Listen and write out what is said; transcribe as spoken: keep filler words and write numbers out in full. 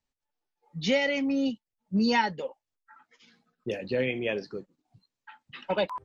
Jeremy Miado. Yeah, Jeremy Miado is good. Okay.